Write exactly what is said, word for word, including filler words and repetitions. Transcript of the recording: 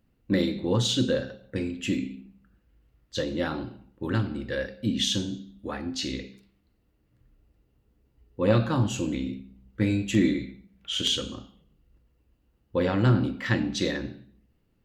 美国式的悲剧，怎样不让你的一生完结？我要告诉你，悲剧是什么。我要让你看见，